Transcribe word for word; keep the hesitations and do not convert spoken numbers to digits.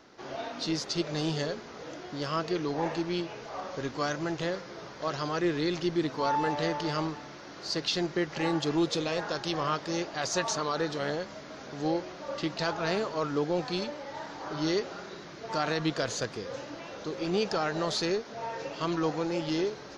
चीज़ ठीक नहीं है। यहाँ के लोगों की भी रिक्वायरमेंट है और हमारी रेल की भी रिक्वायरमेंट है कि हम सेक्शन पे ट्रेन ज़रूर चलाएं ताकि वहाँ के एसेट्स हमारे जो हैं वो ठीक ठाक रहें और लोगों की ये कार्य भी कर सके। तो इन्हीं कारणों से हम लोगों ने ये